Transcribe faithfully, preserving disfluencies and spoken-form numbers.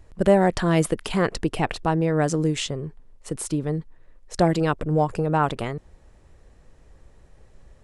"But there are ties that can't be kept by mere resolution," said Stephen, starting up and walking about again.